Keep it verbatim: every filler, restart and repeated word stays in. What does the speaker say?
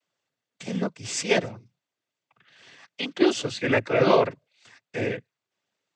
que lo que hicieron. Incluso si el acreedor eh,